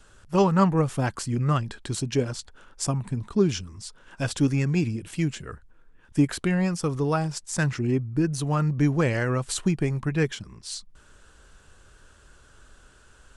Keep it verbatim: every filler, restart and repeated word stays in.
though a number of facts unite to suggest some conclusions as to the immediate future. The experience of the last century bids one beware of sweeping predictions.